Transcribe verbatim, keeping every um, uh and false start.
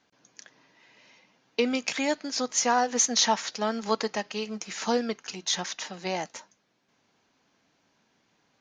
Emigrierten Sozialwissenschaftlern wurde dagegen die Vollmitgliedschaft verwehrt.